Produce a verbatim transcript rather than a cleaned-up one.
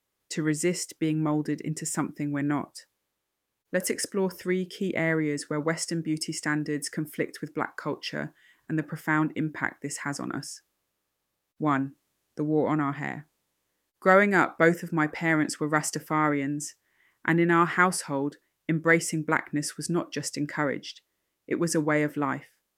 to resist being moulded into something we're not. Let's explore three key areas where Western beauty standards conflict with Black culture and the profound impact this has on us. One, the war on our hair. Growing up, both of my parents were Rastafarians, and in our household, embracing blackness was not just encouraged, it was a way of life.